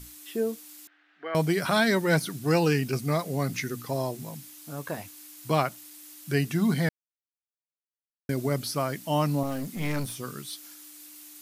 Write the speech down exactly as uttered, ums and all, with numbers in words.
shoe? Well, the I R S really does not want you to call them. Okay. But they do have their website online answers.